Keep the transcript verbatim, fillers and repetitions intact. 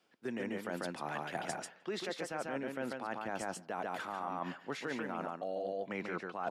The No New Friends Podcast. Please check us out at no new friends podcast dot com. We're streaming on all major platforms.